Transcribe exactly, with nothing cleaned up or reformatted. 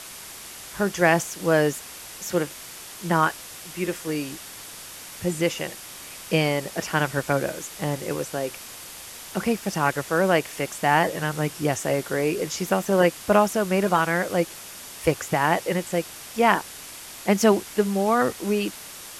her dress was sort of not beautifully positioned in a ton of her photos. And it was like, okay, photographer, like, fix that. And I'm like, yes, I agree. And she's also like, but also maid of honor, like, fix that. And it's like, yeah. And so the more we